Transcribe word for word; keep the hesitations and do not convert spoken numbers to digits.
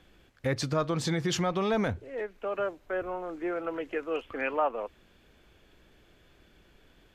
Έτσι θα τον συνηθίσουμε να τον λέμε. Ε, τώρα παίρνουν δύο νόμοι και εδώ στην Ελλάδα.